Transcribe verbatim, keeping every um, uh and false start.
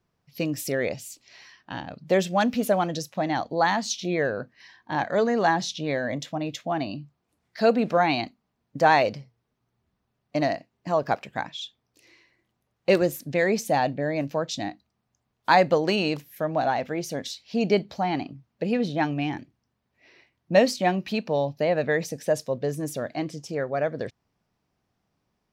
things serious. Uh, there's one piece I want to just point out. Last year, uh, early last year in twenty twenty, Kobe Bryant died in a helicopter crash. It was very sad, very unfortunate. I believe, from what I've researched, he did planning, but he was a young man. Most young people, they have a very successful business or entity or whatever they're